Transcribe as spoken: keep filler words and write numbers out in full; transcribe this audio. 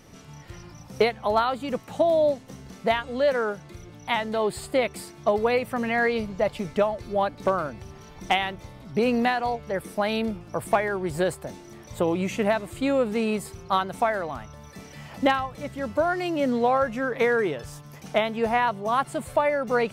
It allows you to pull that litter and those sticks away from an area that you don't want burned. And being metal, they're flame or fire resistant. So you should have a few of these on the fire line. Now, if you're burning in larger areas and you have lots of fire breaks